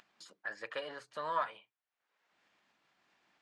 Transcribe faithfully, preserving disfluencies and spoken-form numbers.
الذكاء الاصطناعي.